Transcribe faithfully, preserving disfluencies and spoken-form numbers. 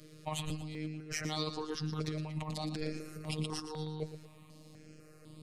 No estoy muy ilusionado porque es un partido muy importante. Nosotros lo